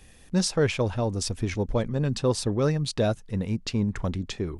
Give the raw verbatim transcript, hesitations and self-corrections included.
Miss Herschel held this official appointment until Sir William's death in eighteen twenty-two.